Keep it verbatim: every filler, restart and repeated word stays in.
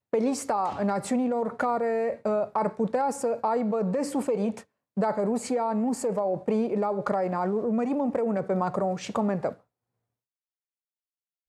pe lista națiunilor care uh, ar putea să aibă de suferit dacă Rusia nu se va opri la Ucraina. Îl urmărim împreună pe Macron și comentăm.